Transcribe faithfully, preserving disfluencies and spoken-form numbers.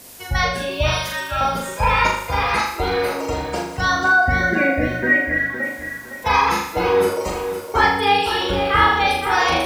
What they eat, how they play,